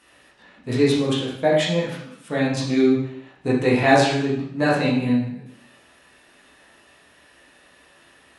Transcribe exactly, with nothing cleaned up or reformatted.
that his most affectionate friends knew that they hazarded nothing in